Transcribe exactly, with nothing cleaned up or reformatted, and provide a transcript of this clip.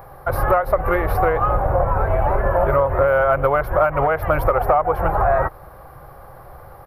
That's, that's some great straight, you know, uh, and the West and the Westminster establishment.